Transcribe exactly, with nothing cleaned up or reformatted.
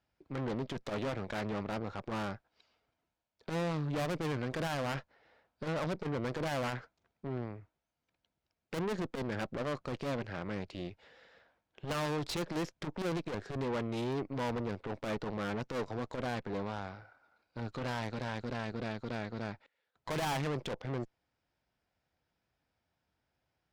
มันเหมือนเป็นจุดต่อยอดของการยอมรับอะครับว่าเออยอมไม่เป็นแบบนั้นก็ได้วะเออเอาให้เป็นแบบนั้นก็ได้วะอืมเป็นนี่คือเป็นนะครับแล้วก็ค่อยแก้ปัญหามาอีกทีเราเช็คลิสต์ทุกเรื่องที่เกิดขึ้นในวันนี้มองมันอย่างตรงไปตรงมาแล้วเติมคำว่าก็ได้ไปเลยว่าเออก็ได้ก็ได้ก็ได้ก็ได้ก็ได้ก็ได้ก็ได้ให้มันจบให้มัน